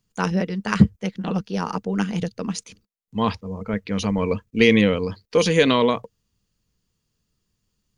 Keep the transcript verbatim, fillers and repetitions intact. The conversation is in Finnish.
hyödyntää teknologiaa apuna ehdottomasti. Mahtavaa, kaikki on samoilla linjoilla. Tosi hienoa olla